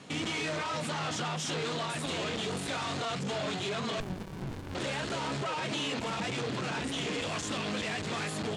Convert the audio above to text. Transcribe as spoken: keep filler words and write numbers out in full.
Генерал, зажавший власть, склонился над воином. Это понимаю, брать ее, что, блять, возьму.